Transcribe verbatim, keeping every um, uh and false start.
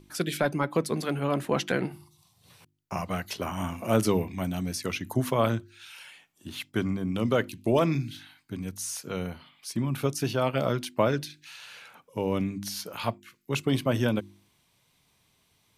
Magst du dich vielleicht mal kurz unseren Hörern vorstellen? Aber klar. Also, mein Name ist Joshi Kufal. Ich bin in Nürnberg geboren, bin jetzt äh, siebenundvierzig Jahre alt, bald. Und habe ursprünglich mal hier an der